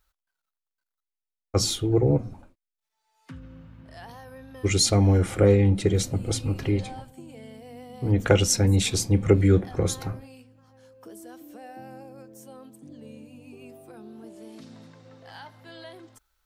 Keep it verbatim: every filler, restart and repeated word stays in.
Асуру. Ту же самую Фрейю интересно посмотреть. Мне кажется, они сейчас не пробьют просто.